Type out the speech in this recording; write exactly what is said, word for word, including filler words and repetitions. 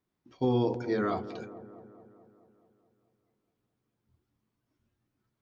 Poor hereafter.